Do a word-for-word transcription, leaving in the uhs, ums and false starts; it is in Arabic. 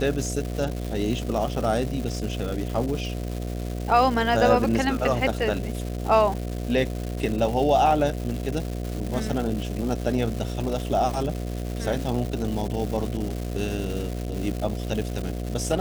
ساب الستة هيعيش بالعشرة عادي بس مش هيبقى بيحوش، اه ما انا ده بقى بتكلم فبالنسبة في له الحتة دي. هتختلف. اه لكن لو هو أعلى من كده مم. ومثلا الشغلانة التانية بتدخله دخل أعلى، مم. ساعتها ممكن الموضوع برضو آه، يبقى مختلف تماما. بس أنا